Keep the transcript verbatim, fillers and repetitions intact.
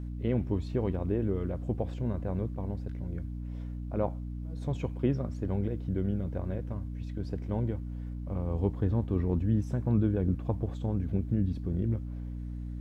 Et on peut aussi regarder le, la proportion d'internautes parlant cette langue. Alors, sans surprise, c'est l'anglais qui domine Internet, hein, puisque cette langue euh, représente aujourd'hui cinquante-deux virgule trois pour cent du contenu disponible.